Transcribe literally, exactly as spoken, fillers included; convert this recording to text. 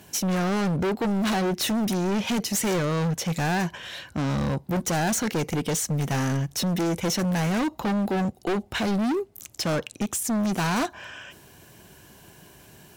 지면 녹음할 준비해 주세요. 제가 어, 문자 소개해 드리겠습니다. 준비되셨나요? 공공오팔 님, 저 읽습니다.